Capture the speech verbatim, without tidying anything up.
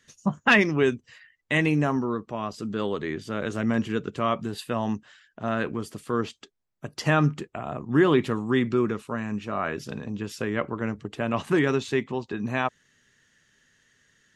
fine with any number of possibilities. Uh, as I mentioned at the top, this film, uh, it was the first attempt uh, really to reboot a franchise and, and just say, yep, we're going to pretend all the other sequels didn't happen.